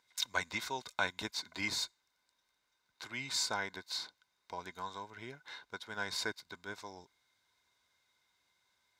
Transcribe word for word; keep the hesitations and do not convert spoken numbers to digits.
by default I get these three-sided polygons over here, but when I set the bevel